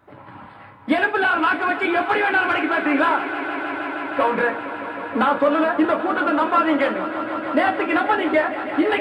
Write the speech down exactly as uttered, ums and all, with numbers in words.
எலும்புலாம் நாக்க வச்சு எப்படி வேணாலும் மணிக்கு பேசுறீங்களா? கவுண்டர், நான் சொல்லல இந்த கூட்டத்தை நம்பாதீங்க. நேற்றுக்கு நம்பாதீங்க, இன்னைக்கு